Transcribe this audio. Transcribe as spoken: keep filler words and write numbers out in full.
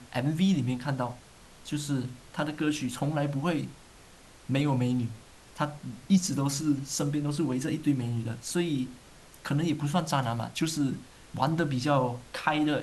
M V 里面看到，就是他的歌曲从来不会没有美女，他一直都是身边都是围着一堆美女的，所以可能也不算渣男嘛，就是玩的比较开的